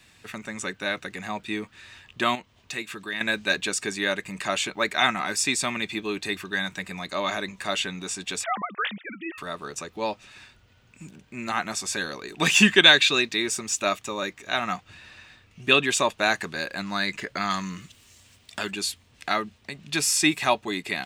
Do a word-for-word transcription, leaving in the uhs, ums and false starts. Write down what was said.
different things like that that can help you. Don't take for granted that just because you had a concussion, like, I don't know, I see so many people who take for granted thinking like, oh, I had a concussion, this is just how my brain's going to be forever. It's like, well, not necessarily. Like, you could actually do some stuff to, like, I don't know, build yourself back a bit, and like, um, I would just, I would just seek help where you can.